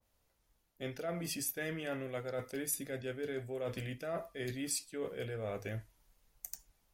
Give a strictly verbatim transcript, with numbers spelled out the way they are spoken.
Entrambi i sistemi hanno la caratteristica di avere volatilità e rischio elevate.